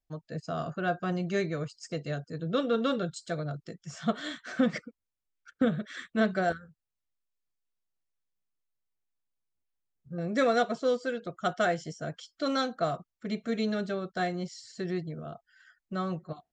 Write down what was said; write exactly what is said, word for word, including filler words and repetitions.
思ってさ、フライパンにギュウギュウ押し付けてやってると、どんどんどんどんちっちゃくなってってさ、なんか、うん、でもなんかそうすると硬いしさ、きっとなんかプリプリの状態にするには、なんか